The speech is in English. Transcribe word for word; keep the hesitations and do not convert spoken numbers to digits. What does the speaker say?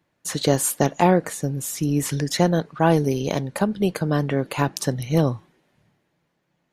suggests that Erickson sees Lieutenant Riley and company commander Captain Hill.